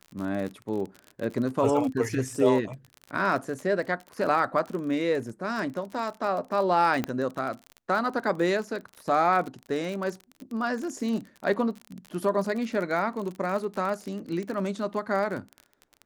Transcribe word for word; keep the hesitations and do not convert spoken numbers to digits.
Né, tipo, é que nem Fazer falou um uma projeção, T-C-C. né. Ah, T-C-C daqui a, sei lá, quatro meses, tá, então tá tá tá lá, entendeu, tá tá na tua cabeça que tu sabe que tem, mas mas assim, aí quando tu só consegue enxergar quando o prazo tá, assim, literalmente na tua cara.